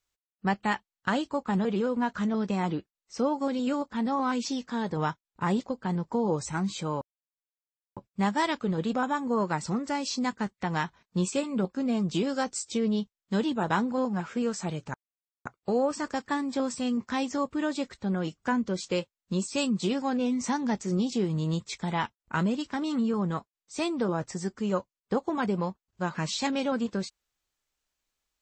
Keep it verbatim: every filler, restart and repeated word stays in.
また、アイコカの利用が可能である、相互利用可能 アイシー カードは、アイコカの項を参照。長らく乗り場番号が存在しなかったが、にせんろくねんじゅうがつ中に乗り場番号が付与された。大阪環状線改造プロジェクトの一環として、にせんじゅうごねんさんがつにじゅうににちからアメリカ民用の線路は続くよ、どこまでもが発車メロディとして、